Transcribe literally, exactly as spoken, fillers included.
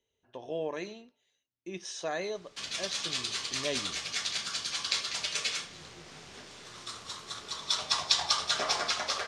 tɣuri i tesɛiḍ ass n letnayen.